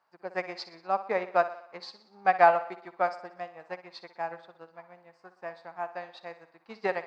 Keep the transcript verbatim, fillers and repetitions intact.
az egészségügyi lapjaikat, és megállapítjuk azt, hogy mennyi az egészségkárosodott, meg mennyi a szociálisan hátrányos helyzetű kisgyerek,